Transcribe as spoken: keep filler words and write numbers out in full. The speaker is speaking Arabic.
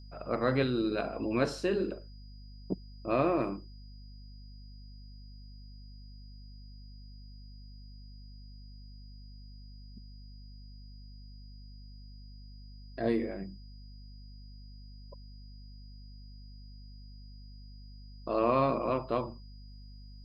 الراجل ممثل. اه. ايوه ايوه. اه اه طبعا.